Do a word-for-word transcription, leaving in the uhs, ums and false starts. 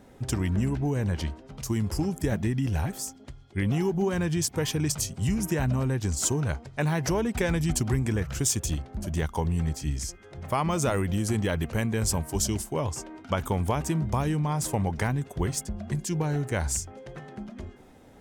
to renewable energy to improve their daily lives? Renewable energy specialists use their knowledge in solar and hydraulic energy to bring electricity to their communities. Farmers are reducing their dependence on fossil fuels by converting biomass from organic waste into biogas.